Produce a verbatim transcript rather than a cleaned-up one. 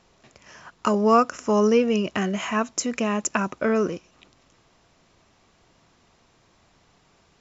I work for a living and have to get up early.